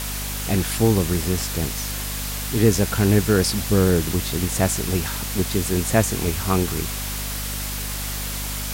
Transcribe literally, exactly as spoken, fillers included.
and full of resistance. It is a carnivorous bird which incessantly, which is incessantly hungry.